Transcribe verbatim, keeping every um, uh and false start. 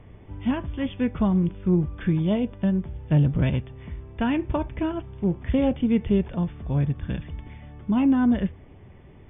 Herzlich willkommen zu Create and Celebrate, dein Podcast, wo Kreativität auf Freude trifft. Mein Name ist